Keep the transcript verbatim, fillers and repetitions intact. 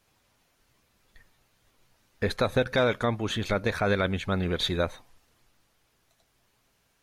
Está cerca del campus Isla Teja de la misma universidad.